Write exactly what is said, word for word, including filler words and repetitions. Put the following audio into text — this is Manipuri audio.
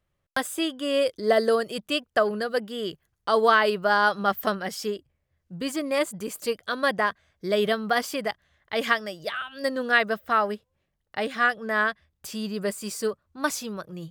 ꯃꯁꯤꯒꯤ ꯂꯂꯣꯟ ꯏꯇꯤꯛ ꯇꯧꯅꯕꯒꯤ ꯑꯋꯥꯏꯕ ꯃꯐꯝ ꯑꯁꯤ ꯕꯤꯖꯤꯅꯦꯁ ꯗꯤꯁꯇ꯭ꯔꯤꯛ ꯑꯃꯗ ꯂꯩꯔꯝꯕ ꯑꯁꯤꯗ ꯑꯩꯍꯥꯛꯅ ꯌꯥꯝꯅ ꯅꯨꯡꯉꯥꯏꯕ ꯐꯥꯎꯏ ꯫ ꯑꯩꯍꯥꯛꯅ ꯊꯤꯔꯤꯕꯁꯤꯁꯨ ꯃꯁꯤꯃꯛꯅꯤ ꯫